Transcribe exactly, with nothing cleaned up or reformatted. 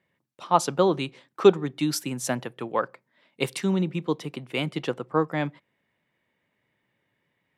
possibility could reduce the incentive to work. If too many people take advantage of the program,